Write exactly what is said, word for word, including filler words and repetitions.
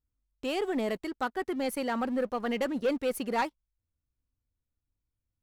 தேர்வு நேரத்தில் பக்கத்து மேசையில் அமர்ந்திருப்பவனிடம் ஏன் பேசுகிறாய்?